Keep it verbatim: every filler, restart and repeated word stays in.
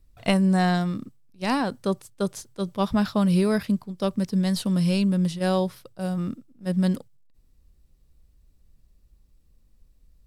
En um, ja, dat, dat, dat bracht mij gewoon heel erg in contact met de mensen om me heen, met mezelf, um, met mijn